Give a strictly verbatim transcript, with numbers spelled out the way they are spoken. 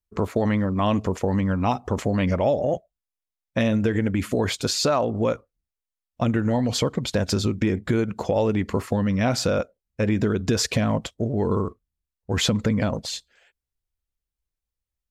performing or non-performing or not performing at all. And they're going to be forced to sell what under normal circumstances would be a good quality performing asset at either a discount or or something else.